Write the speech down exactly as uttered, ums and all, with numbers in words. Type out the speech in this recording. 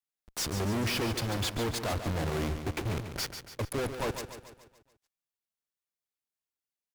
In the new Showtime sports documentary, The Kings, a four-part